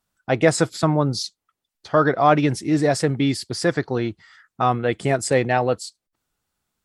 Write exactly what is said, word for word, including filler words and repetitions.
I guess if someone's target audience is S M B specifically, um, they can't say, now let's